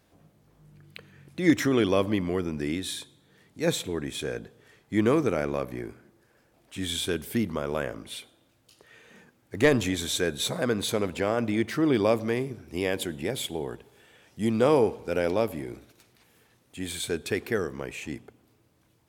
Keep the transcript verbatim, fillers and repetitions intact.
Do you truly love me more than these? Yes, Lord, he said. You know that I love you. Jesus said, feed my lambs. Again, Jesus said, Simon, son of John, do you truly love me? He answered, yes, Lord. You know that I love you. Jesus said, take care of my sheep.